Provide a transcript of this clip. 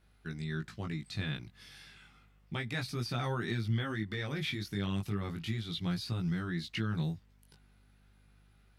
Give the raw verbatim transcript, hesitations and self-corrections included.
in the year twenty ten. My guest this hour is Mary Bailey. She's the author of Jesus, My Son, Mary's Journal.